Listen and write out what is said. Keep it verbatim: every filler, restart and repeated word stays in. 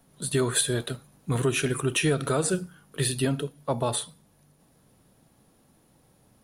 Сделав все это, мы вручили ключи от Газы президенту Аббасу.